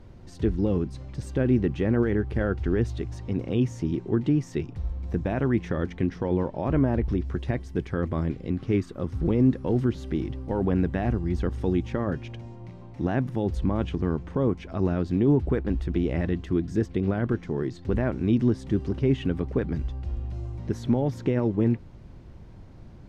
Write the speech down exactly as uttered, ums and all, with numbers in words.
Resistive loads to study the generator characteristics in A C or D C. The battery charge controller automatically protects the turbine in case of wind overspeed or when the batteries are fully charged. LabVolt's modular approach allows new equipment to be added to existing laboratories without needless duplication of equipment. The small-scale wind